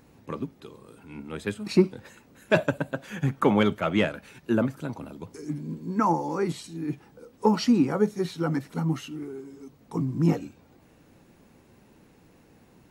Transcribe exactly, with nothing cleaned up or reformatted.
¿Producto? ¿No es eso? Sí. Como el caviar. ¿La mezclan con algo? Eh, no, es... Eh, oh, sí, a veces la mezclamos eh, con miel.